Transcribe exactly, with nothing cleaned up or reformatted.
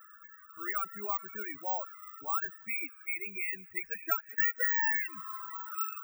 Three on two opportunities. Wallace, a lot of speed, skating in, takes a shot, and it's in!